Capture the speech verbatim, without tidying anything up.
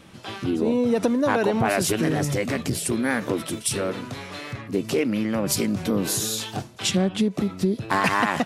Digo, sí, ya también hablaremos. A comparación este... del Azteca, que es una construcción... ¿De qué? mil novecientos... ChatGPT. Ah,